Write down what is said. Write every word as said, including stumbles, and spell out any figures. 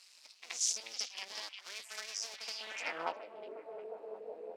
Seem to end up rephrasing things.